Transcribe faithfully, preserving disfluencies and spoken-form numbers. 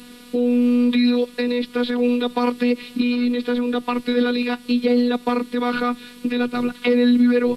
hundido en esta segunda parte y en esta segunda parte de la liga y ya en la parte baja de la tabla en el vivero